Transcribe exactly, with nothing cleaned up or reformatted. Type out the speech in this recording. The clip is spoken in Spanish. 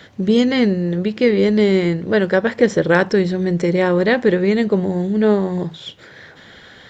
Vienen, vi que vienen, bueno, capaz que hace rato y yo me enteré ahora, pero vienen como unos,